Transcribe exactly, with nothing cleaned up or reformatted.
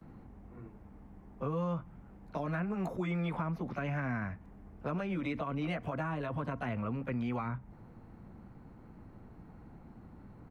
เออตอนนั้นมึงคุยมีความสุขใจห่าแล้วไม่อยู่ดีตอนนี้เนี่ยพอได้แล้วพอจะแต่งแล้วมึงเป็นงี้วะ